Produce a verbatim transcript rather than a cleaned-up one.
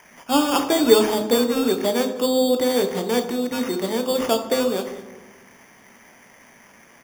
Ah, after you have baby, you cannot go there, you cannot do this, you cannot go shopping. You